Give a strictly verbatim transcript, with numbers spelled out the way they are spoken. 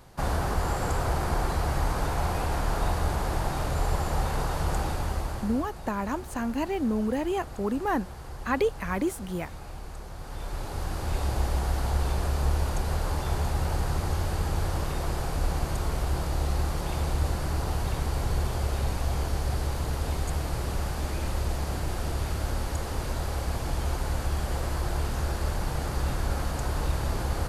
ᱱᱚᱣᱟ ᱛᱟᱲᱟᱢ ᱥᱟᱸᱜᱷᱟᱨ ᱨᱮ ᱱᱚᱝᱨᱟ ᱨᱮᱭᱟᱜ ᱯᱚᱨᱤᱢᱟᱱ ᱟᱹᱰᱤ ᱟᱹᱲᱤᱥ ᱜᱮᱭᱟ ᱾